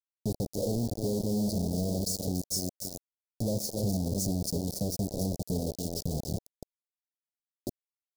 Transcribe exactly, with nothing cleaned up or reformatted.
with its old buildings and narrow streets, less conducive to the present age village king.